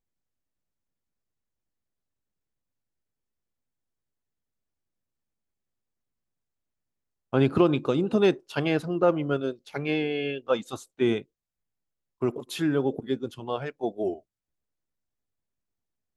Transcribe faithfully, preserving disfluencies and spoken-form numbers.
아니, 그러니까 인터넷 장애 상담이면은 장애가 있었을 때 그걸 고치려고 고객은 전화할 거고,